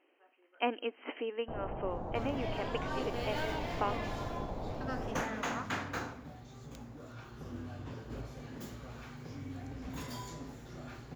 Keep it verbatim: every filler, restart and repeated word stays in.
and it's filling also, and then you can mix it with any sauce. 这个可以加入吗？